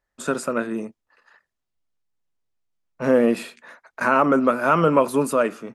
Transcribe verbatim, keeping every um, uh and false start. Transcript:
خسر سنتين. ماشي. هعمل هعمل مخزون صيفي.